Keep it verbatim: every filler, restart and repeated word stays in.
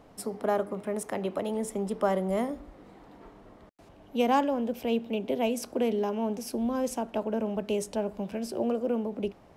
சூப்பராக இருக்கும் ஃப்ரெண்ட்ஸ். கண்டிப்பாக நீங்களும் செஞ்சு பாருங்கள். இறாலை வந்து ஃப்ரை பண்ணிவிட்டு ரைஸ் கூட இல்லாமல் வந்து சும்மாவே சாப்பிட்டா கூட ரொம்ப டேஸ்ட்டாக இருக்கும் ஃப்ரெண்ட்ஸ். உங்களுக்கு ரொம்ப பிடிக்கும்.